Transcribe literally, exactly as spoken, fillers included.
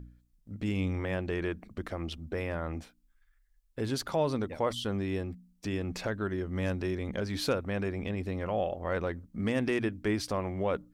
being mandated becomes banned, it just calls into yeah. question the in, the integrity of mandating, as you said, mandating anything at all, right? Like mandated based on what